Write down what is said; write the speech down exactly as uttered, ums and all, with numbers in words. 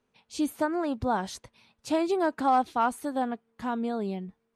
She suddenly blushed, changing her colour faster than a chameleon.